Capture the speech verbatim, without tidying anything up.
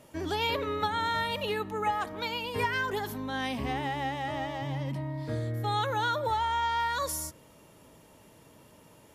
Mine, you brought me out of my head.